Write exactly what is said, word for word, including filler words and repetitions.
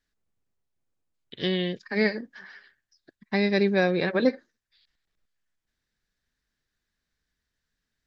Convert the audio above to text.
امم حاجة حاجة غريبة أوي، أنا بقولك.